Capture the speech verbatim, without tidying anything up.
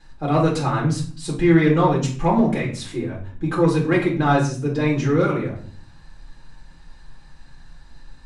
At other times, superior knowledge promulgates fear because it recognizes the danger earlier.